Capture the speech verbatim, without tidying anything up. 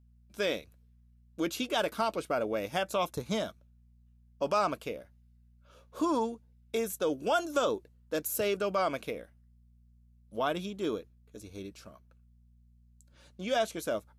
thing, which he got accomplished, by the way. Hats off to him. Obamacare. Who is the one vote that saved Obamacare? Why did he do it? Because he hated Trump. You ask yourself,